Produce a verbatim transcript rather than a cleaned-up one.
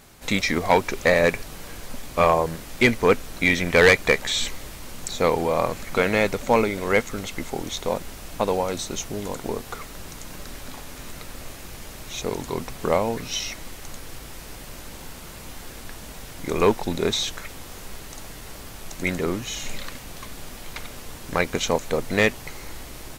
teach you how to add um, input using DirectX. So uh, I'm going to add the following reference before we start, otherwise this will not work. So go to browse, your local disk, Windows, Microsoft dot net,